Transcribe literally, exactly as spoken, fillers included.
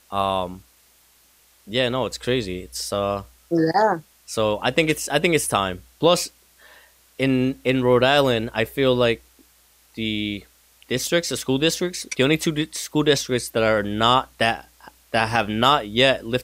Um, yeah, no, it's crazy. It's uh, Yeah. so I think it's I think it's time. Plus, in in Rhode Island, I feel like the districts, the school districts, the only two di- school districts that are not that that have not yet lifted